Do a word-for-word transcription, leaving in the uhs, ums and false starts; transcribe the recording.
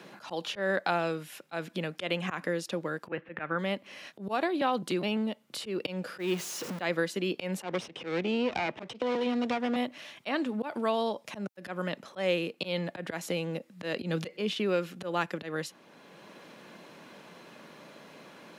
culture of, of, you know, getting hackers to work with the government. What are y'all doing to increase diversity in cybersecurity, uh, particularly in the government? And what role can the government play in addressing the, you know, the issue of the lack of diversity?